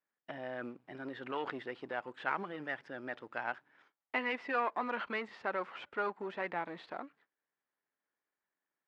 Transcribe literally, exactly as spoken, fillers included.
Um, en dan is het logisch dat je daar ook samen in werkt uh, met elkaar. En heeft u al andere gemeentes daarover gesproken, hoe zij daarin staan?